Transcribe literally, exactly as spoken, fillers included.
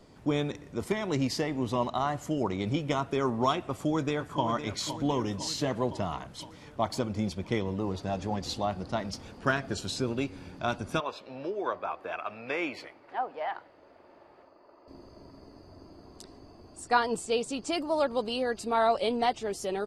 When the family he saved was on I forty, and he got there right before their car exploded several times. Fox seventeen's Michaela Lewis now joins us live from the Titans practice facility uh, to tell us more about that. Amazing. Oh, yeah. Scott and Stacy, Tig Willard will be here tomorrow in Metro Center.